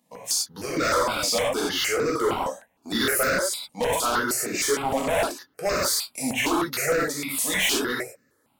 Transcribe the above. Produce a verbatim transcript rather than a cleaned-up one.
Blue Mountain saw they shut the door. Need it fast? Most items can ship overnight. Plus, enjoy guaranteed free shipping